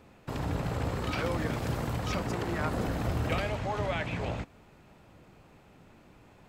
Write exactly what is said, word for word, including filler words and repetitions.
I owe you. Shut something after. Dino Porto actual.